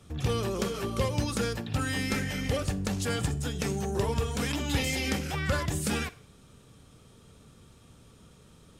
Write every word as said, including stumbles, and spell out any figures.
Goes at three. What's the chances of you rolling with me? Back to the